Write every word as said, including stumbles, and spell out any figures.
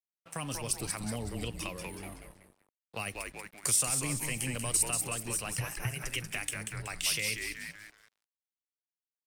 promise was to have more willpower, you know? Like, cause I've been thinking about stuff like this, like, I need to get back in, like, shape.